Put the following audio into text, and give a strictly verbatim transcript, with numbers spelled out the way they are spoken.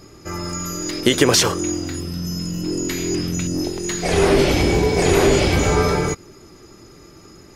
行きましょう。